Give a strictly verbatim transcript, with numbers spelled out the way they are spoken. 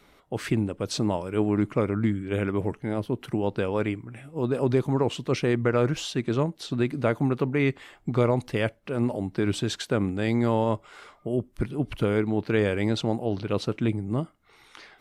å finne på et scenario hvor du klarer å lure hele befolkningen og tro at det var rimelig. Og det, og det kommer det også til å skje i Belarus, ikke sant? Så det, der kommer det til å bli garantert en antirussisk stemning og, og opp, opptøyer mot regjeringen som man aldri har sett lignende.